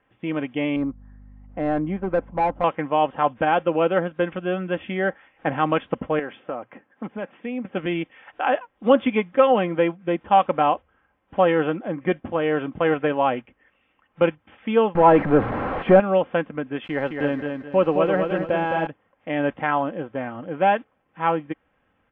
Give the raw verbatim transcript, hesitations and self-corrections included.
see them at a game. And usually that small talk involves how bad the weather has been for them this year and how much the players suck. That seems to be, I, once you get going, they, they talk about players and, and good players and players they like. But it feels like the general sentiment this year has been, boy, the weather has been bad and the talent is down. Is that how you